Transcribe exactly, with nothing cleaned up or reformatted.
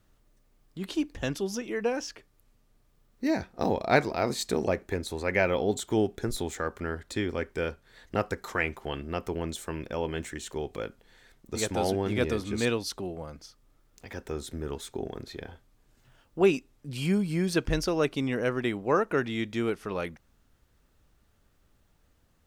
You keep pencils at your desk? Yeah. Oh, I, I still like pencils. I got an old school pencil sharpener too, like the not the crank one, not the ones from elementary school, but the small those, one. You got yeah, those just, middle school ones. I got those middle school ones, yeah. Wait, do you use a pencil like in your everyday work, or do you do it for like?